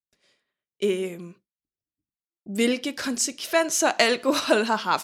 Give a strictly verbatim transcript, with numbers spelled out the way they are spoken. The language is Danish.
øh, hvilke konsekvenser alkohol har haft